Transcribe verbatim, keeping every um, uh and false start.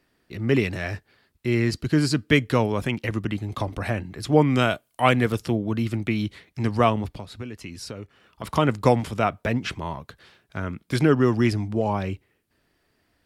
a millionaire is because it's a big goal I think everybody can comprehend. It's one that I never thought would even be in the realm of possibilities. So I've kind of gone for that benchmark. Um, there's no real reason why